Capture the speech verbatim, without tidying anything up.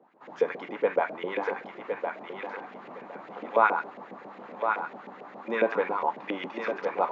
เศรษฐกิจที่เป็นแบบนี้และเศรษฐกิจที่เป็นแบบนี้และเศรษฐกิจที่เป็นแบบนี้ว่าว่านี่น่าจะเป็นของดีที่สุดสำหรับ